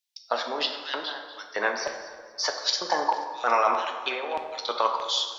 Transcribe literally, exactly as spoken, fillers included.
Els meus germans, quan tenen set, s'acosten tant com poden a la mar i beuen per tot el cos.